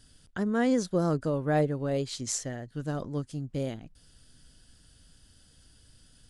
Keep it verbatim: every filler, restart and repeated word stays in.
"I might as well go right away," she said, without looking back.